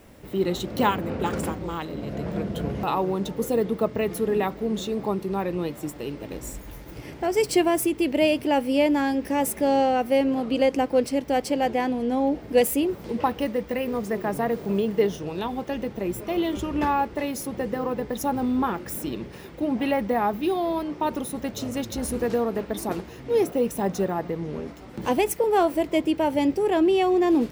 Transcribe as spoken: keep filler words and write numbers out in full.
fire și chiar de plac sarmalele de Crăciun. Au început să reducă prețurile acum și în continuare nu există interes. Auziți ceva City Break la Viena în caz că avem bilet la concertul acela de anul nou? Găsim? Un pachet de trei nopți de cazare cu mic dejun la un hotel de trei stele în jur la trei sute de euro de persoană maxim. Cu un bilet de avion patru sute cincizeci - cinci sute de euro de persoană. Nu este exagerat de mult. Aveți cumva oferte tip aventură? Mie una nu